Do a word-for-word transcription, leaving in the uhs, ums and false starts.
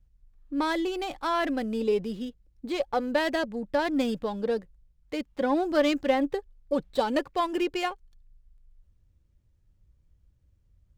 माली ने हार मन्नी लेदी ही जे अंबै दा बूह्टा नेईं पौंगरग, ते त्र'ऊं ब'रें परैंत्त ओह् चानक पौंगरी पेआ।